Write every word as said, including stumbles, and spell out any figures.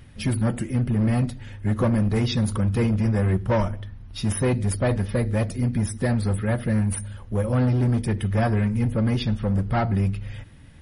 choose not to implement recommendations contained in the report. She said despite the fact that I N P I's terms of reference were only limited to gathering information from the public